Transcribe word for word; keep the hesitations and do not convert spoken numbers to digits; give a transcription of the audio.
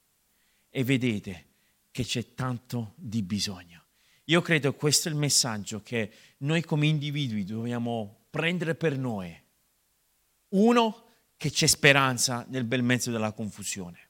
e vedete che c'è tanto di bisogno. Io credo che questo è il messaggio che noi come individui dobbiamo prendere per noi. Uno, che c'è speranza nel bel mezzo della confusione.